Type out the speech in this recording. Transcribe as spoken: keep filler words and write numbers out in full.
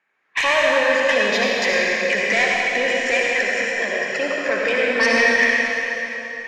Hardware conjecture is that this set of systems think forbidden minor